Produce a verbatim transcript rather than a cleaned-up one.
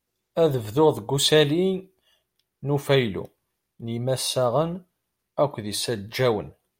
Ad bduɣ deg usalli n ufaylu n yimassaɣen akked yissaǧawen.